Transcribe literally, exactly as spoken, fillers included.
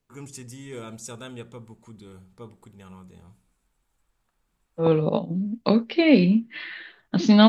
Comme je t'ai dit, euh, Amsterdam, il n'y a pas beaucoup de, pas beaucoup de Néerlandais, hein. Alors, ok. Sinon,